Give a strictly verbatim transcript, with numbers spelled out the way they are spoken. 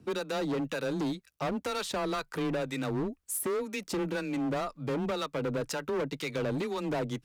ಸಾವಿರದ ಎಂಟರಲ್ಲಿ ಅಂತರಶಾಲಾ ಕ್ರೀಡಾ ದಿನವು ಸೇವ್ ದಿ ಚಿಲ್ಡ್ರನ್ನಿಂದ ಬೆಂಬಲ ಪಡೆದ ಚಟುವಟಿಕೆಗಳಲ್ಲಿ ಒಂದಾಗಿತ್ತು.